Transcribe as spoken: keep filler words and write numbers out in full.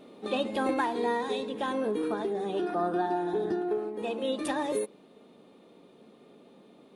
They don't buy like the gamu kwa gai kola. They be toys.